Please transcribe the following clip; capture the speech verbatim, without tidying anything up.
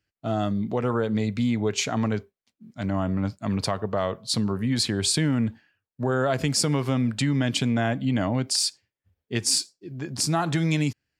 um, whatever it may be, which I'm going to, I know I'm going to, I'm going to talk about some reviews here soon where I think some of them do mention that, you know, it's, it's, it's not doing anything